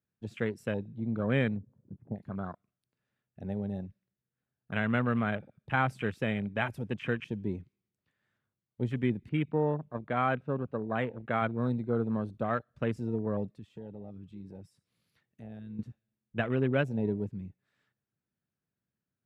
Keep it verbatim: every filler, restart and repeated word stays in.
magistrate said, you can go in, but you can't come out. And they went in. And I remember my pastor saying, that's what the church should be. We should be the people of God, filled with the light of God, willing to go to the most dark places of the world to share the love of Jesus. And that really resonated with me.